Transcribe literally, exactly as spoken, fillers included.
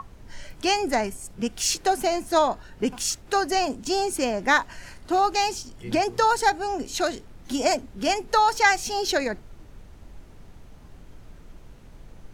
現在、歴史と戦争、歴史と人生が桃源幻冬舎文書、幻冬舎新書より